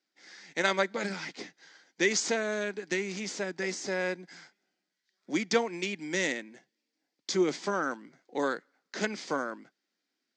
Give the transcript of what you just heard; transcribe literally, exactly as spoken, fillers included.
And I'm like, but like, they said, they, he said, they said, we don't need men to affirm or confirm